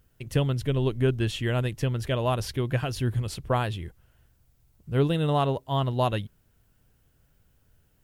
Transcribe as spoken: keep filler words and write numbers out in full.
I think Tillman's going to look good this year, and I think Tillman's got a lot of skilled guys who are going to surprise you. They're leaning a lot of, on a lot of